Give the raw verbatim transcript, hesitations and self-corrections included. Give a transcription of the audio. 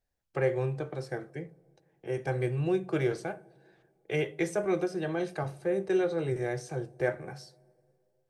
pregunta para hacerte, eh, también muy curiosa. Eh, esta pregunta se llama el café de las realidades alternas.